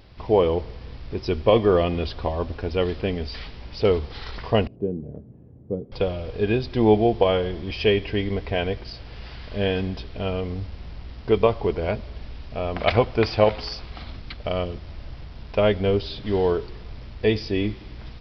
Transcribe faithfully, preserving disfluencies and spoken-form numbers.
coil. It's a bugger on this car because everything is so crunched in there. But uh, it is doable by Shade Tree Mechanics, and um, good luck with that. Um, I hope this helps uh, diagnose your A C